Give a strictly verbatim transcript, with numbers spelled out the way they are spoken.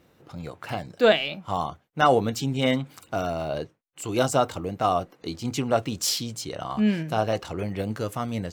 朋友看了。对，好，那我们今天呃主要是要讨论到已经进入到第七节了啊、哦，嗯，大家在讨论人格方面的